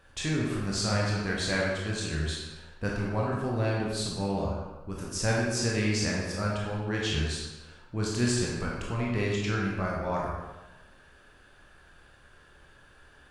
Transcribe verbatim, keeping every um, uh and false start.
Two, from the signs of their savage visitors, that the wonderful land of Cibola, with its seven cities and its untold riches, was distant but twenty days' journey by water.